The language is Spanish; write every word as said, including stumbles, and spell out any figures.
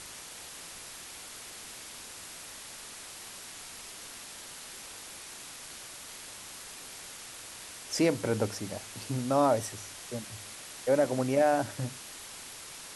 Siempre tóxica. No a veces, siempre. Es una comunidad